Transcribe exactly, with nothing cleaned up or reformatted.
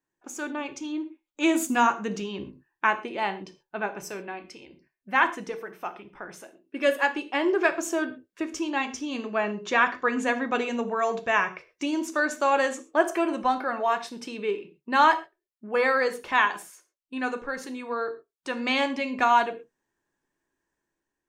episode nineteen is not the Dean at the end of episode nineteen. That's a different fucking person. Because at the end of episode fifteen nineteen, when Jack brings everybody in the world back, Dean's first thought is, let's go to the bunker and watch some T V. Not, where is Cass? You know, the person you were demanding God